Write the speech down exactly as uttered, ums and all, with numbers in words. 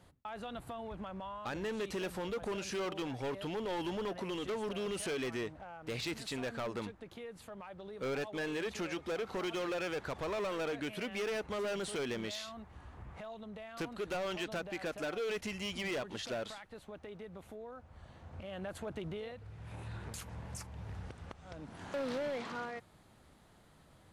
Annemle telefonda konuşuyordum. Hortumun oğlumun okulunu da vurduğunu söyledi. Dehşet içinde kaldım. Öğretmenleri çocukları koridorlara ve kapalı alanlara götürüp yere yatmalarını söylemiş. Tıpkı daha önce tatbikatlarda öğretildiği gibi yapmışlar.